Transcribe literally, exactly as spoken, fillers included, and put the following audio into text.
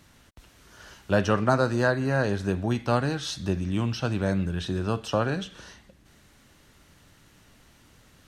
La jornada diària és de vuit hores de dilluns a divendres i de dotze hores